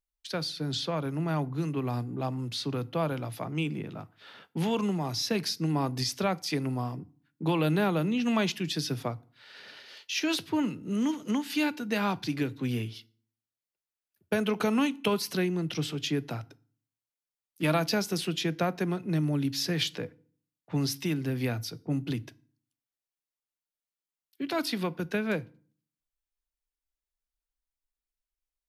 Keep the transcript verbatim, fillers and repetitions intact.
Ăștia sensoare nu mai au gândul la, la măsurătoare, la familie, la... vor numai sex, numai distracție, numai golăneală, nici nu mai știu ce să fac. Și eu spun, nu, nu fii atât de aprigă cu ei. Pentru că noi toți trăim într-o societate. Iar această societate ne molipsește cu un stil de viață cumplit. Uitați-vă pe T V.